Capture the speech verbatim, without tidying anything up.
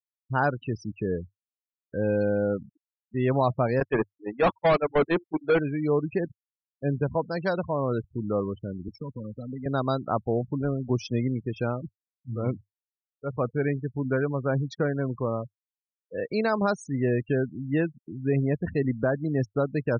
هر کسی که به یه موفقیت رسیده یا خانواده پولدار یارو که انتخاب نکرده خانواده پولدار باشن دیگه، چون مثلا بگه نه من با اون پول من گشنگی میکشم به خاطر اینکه پول داره مثلا هیچ کاری نمیکنم. این هم هست دیگه که یه ذهنیت خیلی بدی نسبت به کسب